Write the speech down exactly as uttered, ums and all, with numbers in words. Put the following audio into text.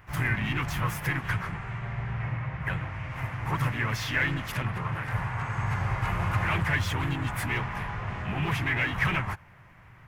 とより命は捨てる覚悟。だがこたびは試合に来たのではない。蘭海上人に詰め寄って桃姫がいかなく